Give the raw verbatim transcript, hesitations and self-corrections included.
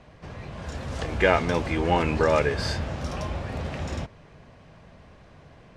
and Got Milky One brought us.